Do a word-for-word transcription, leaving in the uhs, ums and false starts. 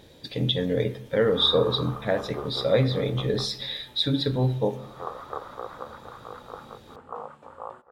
This can generate aerosols in particle size ranges suitable for